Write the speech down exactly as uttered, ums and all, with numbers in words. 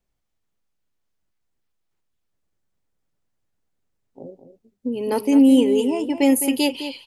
Y no tenía idea, yo pensé que